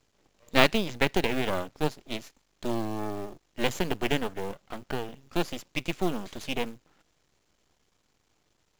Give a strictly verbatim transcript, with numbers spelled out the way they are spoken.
I think it's better that way lah, because it's to lessen the burden of the uncle, because it's pitiful you know to see them